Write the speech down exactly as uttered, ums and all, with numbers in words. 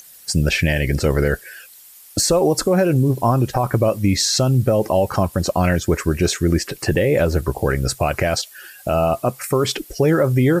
and the shenanigans over there. So let's go ahead and move on to talk about the Sun Belt All-Conference honors, which were just released today as of recording this podcast. Uh, up first, Player of the Year